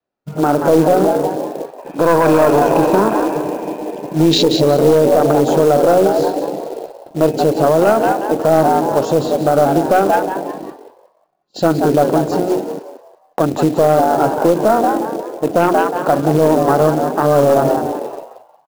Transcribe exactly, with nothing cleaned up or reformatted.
Marcaida, Gregorio Aguzquiza, Luis Echevarria eta Marisola Raiz, Mertxe Zabala eta José Barandika, Santi Lakontzi, Conchita Azcueta eta Carmelo Maron Abadora.